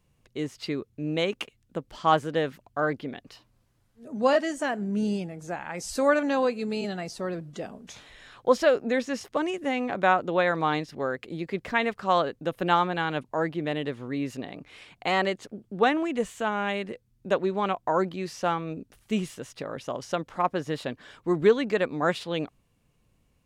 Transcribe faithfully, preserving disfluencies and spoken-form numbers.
is to make the positive argument. What does that mean exactly? I sort of know what you mean, and I sort of don't. Well, so there's this funny thing about the way our minds work. You could kind of call it the phenomenon of argumentative reasoning. And it's when we decide that we want to argue some thesis to ourselves, some proposition, we're really good at marshaling